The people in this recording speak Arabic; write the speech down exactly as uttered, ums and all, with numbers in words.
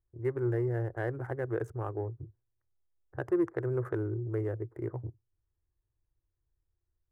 جيب اللي هي أقل حاجة باسم معجون، هتلاقيه بيتكلم له في المية بكتير.